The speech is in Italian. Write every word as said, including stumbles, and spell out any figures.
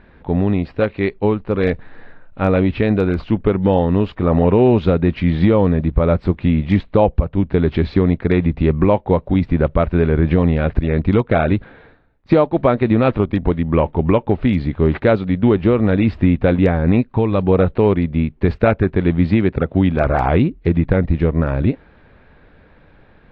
comunista che, oltre alla vicenda del super bonus, clamorosa decisione di Palazzo Chigi, stop a tutte le cessioni crediti e blocco acquisti da parte delle regioni e altri enti locali, si occupa anche di un altro tipo di blocco, blocco fisico, il caso di due giornalisti italiani, collaboratori di testate televisive tra cui la RAI e di tanti giornali,